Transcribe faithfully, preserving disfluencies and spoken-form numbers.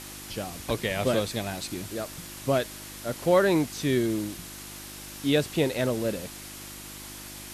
job. Okay, that's but, what I was going to ask you. Yep. But according to E S P N Analytics,